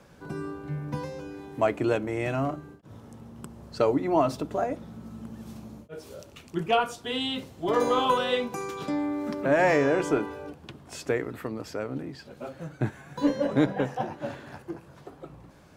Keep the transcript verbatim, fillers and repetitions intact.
Mikey let me in on it. So you want us to play? We've got speed. We're rolling. Hey, there's a statement from the seventies.